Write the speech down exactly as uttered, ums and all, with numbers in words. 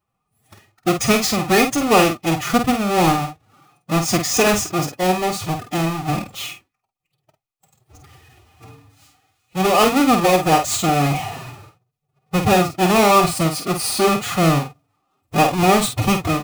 It takes some great delight in tripping one when success is almost within reach. You know, I really love that story because, in all honesty, it's so true that most people